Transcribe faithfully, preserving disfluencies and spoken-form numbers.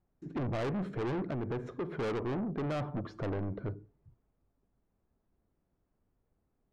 ist in beiden Fällen eine bessere Förderung der Nachwuchstalente.